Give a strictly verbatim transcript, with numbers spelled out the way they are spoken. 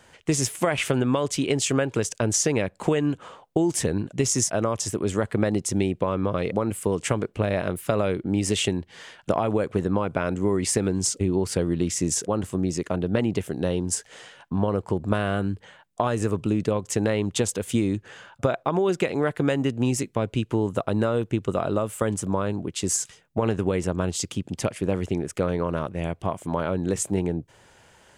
This is fresh from the multi-instrumentalist and singer Quinn Alton. This is an artist that was recommended to me by my wonderful trumpet player and fellow musician that I work with in my band, Rory Simmons, who also releases wonderful music under many different names, Monocled Man, Eyes of a Blue Dog, to name just a few. But I'm always getting recommended music by people that I know, people that I love, friends of mine, which is one of the ways I manage to keep in touch with everything that's going on out there, apart from my own listening and